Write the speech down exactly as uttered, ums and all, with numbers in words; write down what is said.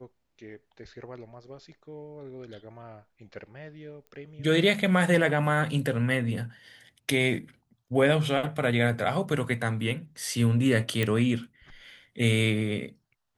que te sirva lo más básico, algo de la gama intermedio, Yo premium. diría que más de la gama intermedia que pueda usar para llegar al trabajo, pero que también, si un día quiero ir eh,